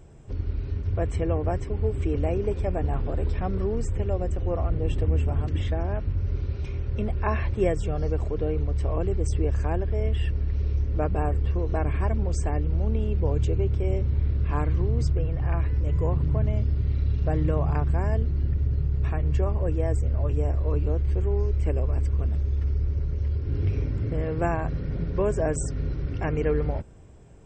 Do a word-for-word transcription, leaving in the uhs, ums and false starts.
و تلاوته فی لیلک و نهارک، هم روز تلاوت قرآن داشته باش و هم شب. این عهدی از جانب خدای متعال به سوی خلقش و بر تو بر هر مسلمونی واجبه که هر روز به این عهد نگاه کنه و لااقل پنجاه آیه از این آیه آیات رو تلاوت کنه. و باز از امیرالمومنین